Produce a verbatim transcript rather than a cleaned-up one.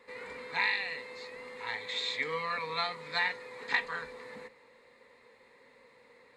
Lads, I sure love that pepper.